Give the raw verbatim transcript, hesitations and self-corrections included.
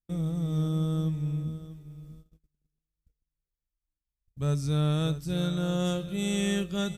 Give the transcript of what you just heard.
بزات الحقيقة